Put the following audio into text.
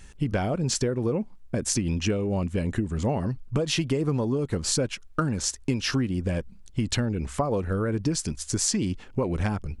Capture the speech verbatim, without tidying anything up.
He bowed and stared a little at seeing Joe on Vancouver's arm, but she gave him a look of such earnest entreaty that he turned and followed her at a distance to see what would happen.